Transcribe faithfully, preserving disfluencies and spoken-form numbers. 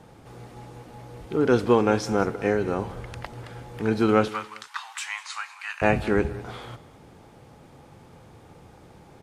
It really does blow a nice amount of air though. I'm going to do the rest with the pull chain so I can get accurate